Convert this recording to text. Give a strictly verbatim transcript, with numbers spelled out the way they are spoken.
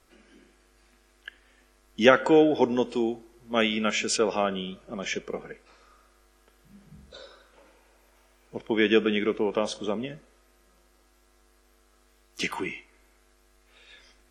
Jakou hodnotu mají naše selhání a naše prohry? Odpověděl by někdo tu otázku za mě? Děkuji.